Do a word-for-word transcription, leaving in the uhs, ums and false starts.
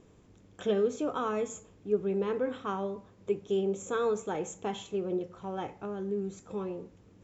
close your eyes, you'll remember how the game sounds like, especially when you collect a loose coin.